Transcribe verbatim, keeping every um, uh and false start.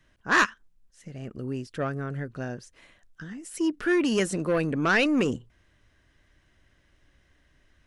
"Ah," said Aunt Louise, drawing on her gloves, "I see Prudy isn't going to mind me."